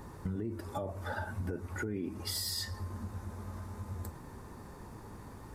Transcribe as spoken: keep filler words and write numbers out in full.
lit up the trees.